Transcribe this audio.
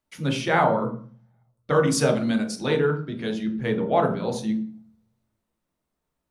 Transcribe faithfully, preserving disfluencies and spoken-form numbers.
from the shower thirty-seven minutes later because you pay the water bill, so you